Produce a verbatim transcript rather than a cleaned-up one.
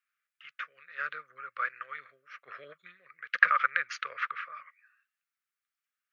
Die Tonerde wurde bei Neuhof gehoben und mit Karren ins Dorf gefahren.